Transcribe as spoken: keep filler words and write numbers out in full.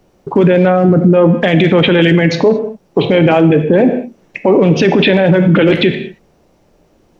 खुद है ना मतलब एंटी सोशल एलिमेंट्स को उसमें डाल देते हैं और उनसे कुछ है ना ऐसा गलत चीज